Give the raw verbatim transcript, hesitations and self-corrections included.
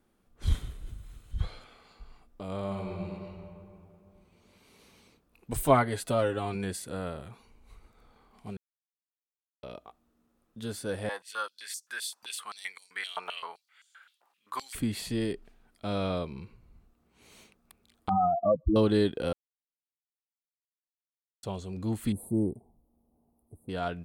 Um, before I get started on this, uh, on uh, just a heads up, this this this one ain't gonna be on no goofy shit. Um, I uploaded uh on some goofy shit. If y'all